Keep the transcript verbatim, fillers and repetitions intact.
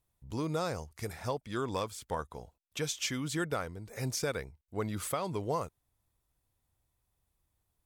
Blue Nile can help your love sparkle. Just choose your diamond and setting. When you've found the one,